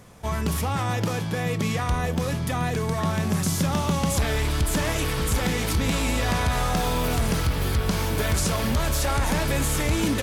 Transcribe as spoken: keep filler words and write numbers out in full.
Born to fly, but baby, I would die to run. So take, take, take me out. There's so much I haven't seen.